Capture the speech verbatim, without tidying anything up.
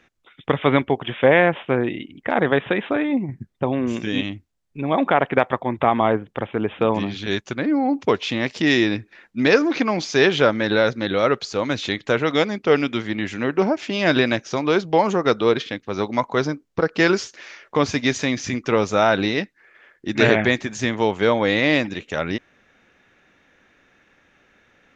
pra fazer um pouco de festa. E, cara, vai ser isso aí. Então, e Sim. não é um cara que dá pra contar mais pra seleção, De né? jeito nenhum, pô. Tinha que, mesmo que não seja a melhor, melhor opção, mas tinha que estar jogando em torno do Vini Júnior e do Rafinha ali, né? Que são dois bons jogadores. Tinha que fazer alguma coisa para que eles conseguissem se entrosar ali e de É, repente desenvolver um Endrick ali.